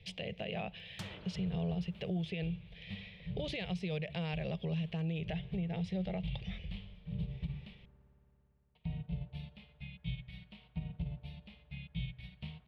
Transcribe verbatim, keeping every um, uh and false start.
ja, ja siinä ollaan sitten uusien, uusien asioiden äärellä, kun lähdetään niitä, niitä asioita ratkomaan.